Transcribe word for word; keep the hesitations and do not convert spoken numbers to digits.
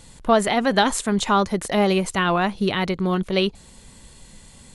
'Twas ever thus from childhood's earliest hour, he added mournfully.